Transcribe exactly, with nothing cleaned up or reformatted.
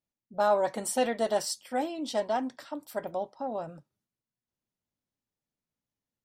Bowra considered it a strange and uncomfortable poem.